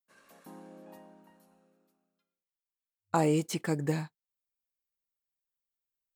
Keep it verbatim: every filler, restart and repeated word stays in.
А эти когда?